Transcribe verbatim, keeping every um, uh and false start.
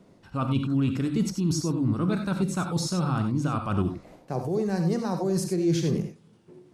Hlavně kvůli kritickým slovům Roberta Fica o selhání Západu. Ta vojna nemá vojenské řešení.